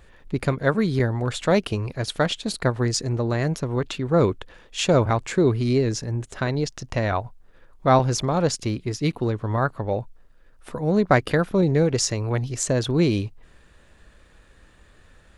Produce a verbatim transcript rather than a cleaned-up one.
become every year more striking as fresh discoveries in the lands of which he wrote show how true he is in the tiniest detail, while his modesty is equally remarkable, for only by carefully noticing when he says we,